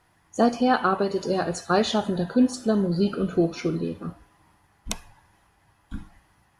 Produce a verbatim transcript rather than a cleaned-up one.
Seither arbeitet er als freischaffender Künstler, Musik- und Hochschullehrer.